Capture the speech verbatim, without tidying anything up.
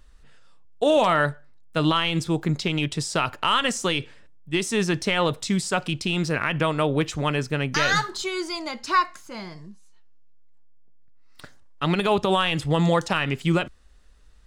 or the Lions will continue to suck. Honestly, this is a tale of two sucky teams, and I don't know which one is going to get. I'm choosing the Texans. I'm going to go with the Lions one more time. If you let